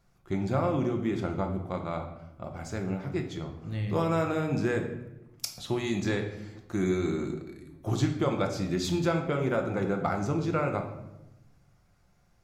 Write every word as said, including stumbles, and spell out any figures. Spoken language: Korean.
굉장한 의료비의 절감 효과가 어, 발생을 하겠죠. 네. 또 하나는 이제 소위 이제 그 고질병 같이 이제 심장병이라든가 이런 만성 질환을 갖고